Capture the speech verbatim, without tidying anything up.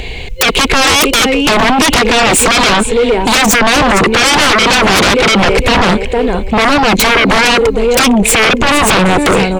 एकेकाळी अवंदी ठिकाण असलेल्या या जुन्या मोडकळीने आलेल्या वाड्याकडे बघताना मला माझ्या हृदयात एक जडपणा जाणवतोय.